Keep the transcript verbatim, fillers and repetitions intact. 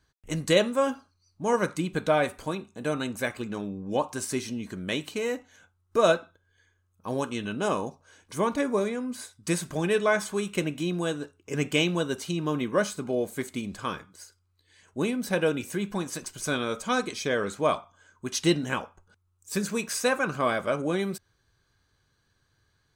In Denver, more of a deeper dive point. I don't exactly know what decision you can make here, but I want you to know, Javonte Williams disappointed last week in a game where the, in a game where the team only rushed the ball fifteen times. Williams had only three point six percent of the target share as well, which didn't help. Since week seven, however, Williams